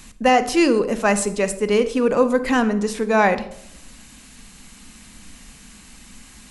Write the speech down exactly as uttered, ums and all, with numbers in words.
That too, if I suggested it, he would overcome and disregard.